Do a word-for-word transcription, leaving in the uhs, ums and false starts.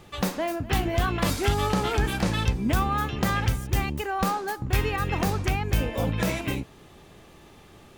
Baby, baby, on my juice. No, I'm not a snack at all. Look, baby, I'm the whole damn meal. Oh, baby.